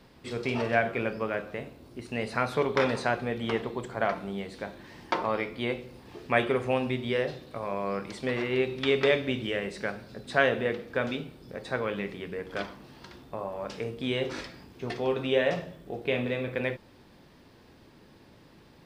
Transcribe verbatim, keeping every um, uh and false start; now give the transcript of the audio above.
जो तीन हज़ार के लगभग आते हैं। इसने सात सौ रुपये में साथ में दिए तो कुछ ख़राब नहीं है इसका। और एक ये माइक्रोफोन भी दिया है और इसमें एक ये बैग भी दिया है इसका। अच्छा है बैग का भी, अच्छा क्वालिटी है बैग का। और एक ये जो कोड दिया है वो कैमरे में कनेक्ट